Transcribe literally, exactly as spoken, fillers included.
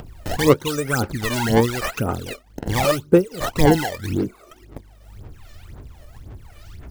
sono collegati da nuove scale, rampe e scale mobili.